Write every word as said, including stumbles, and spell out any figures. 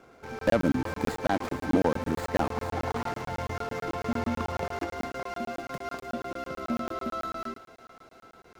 Devin dispatches more of his scouts.